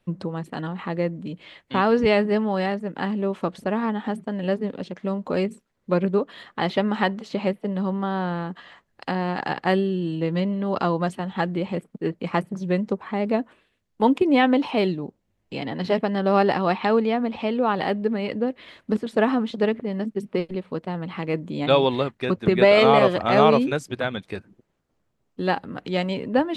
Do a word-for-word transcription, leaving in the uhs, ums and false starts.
بنته مثلا او الحاجات دي، مم. فعاوز يعزمه ويعزم اهله. فبصراحة انا حاسة ان لازم يبقى شكلهم كويس برضو، علشان ما حدش يحس ان هما آه، اقل منه، او مثلا حد يحس يحسس بنته بحاجة. ممكن يعمل حلو، يعني انا شايفه ان لو هو لا هو يحاول يعمل حلو على قد ما يقدر، بس بصراحه مش لدرجه ان الناس تستلف وتعمل الحاجات دي لا يعني. والله بجد كنت بجد، انا اعرف بالغ انا اعرف قوي. ناس بتعمل كده. لا، ما- يعني ده مش